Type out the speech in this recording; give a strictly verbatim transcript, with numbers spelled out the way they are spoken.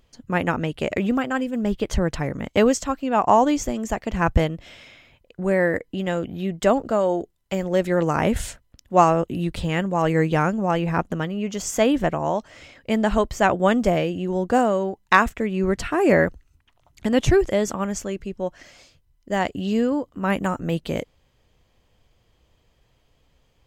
might not make it, or you might not even make it to retirement. It was talking about all these things that could happen where, you know, you don't go and live your life while you can, while you're young, while you have the money. You just save it all in the hopes that one day you will go after you retire. And the truth is, honestly, people, that you might not make it